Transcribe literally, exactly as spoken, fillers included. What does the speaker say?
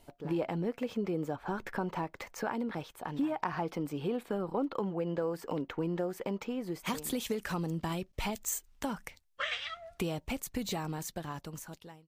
Wir ermöglichen den Sofortkontakt zu einem Rechtsanwalt. Hier erhalten Sie Hilfe rund um Windows und Windows N T-Systeme. Herzlich willkommen bei Pets Doc, der Pets Pyjamas Beratungshotline.